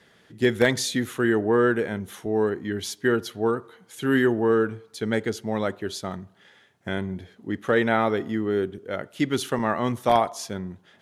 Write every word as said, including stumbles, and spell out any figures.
Give thanks to you for your word and for your Spirit's work through your word to make us more like your Son. And we pray now that you would uh, keep us from our own thoughts and